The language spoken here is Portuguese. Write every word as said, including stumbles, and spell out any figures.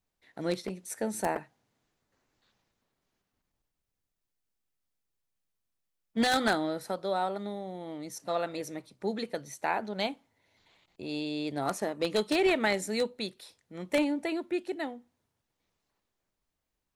À noite tem que descansar. Não, não, eu só dou aula no, em escola mesmo aqui, pública do estado, né? E, nossa, bem que eu queria, mas e o pique? Não tem, não tem o pique, não.